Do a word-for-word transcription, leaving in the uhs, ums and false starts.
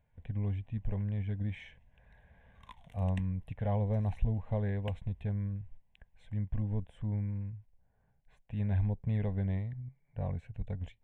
taky důležitý pro mě, že když um, ti králové naslouchali vlastně těm svým průvodcům z té nehmotné roviny, dáli se to tak říct,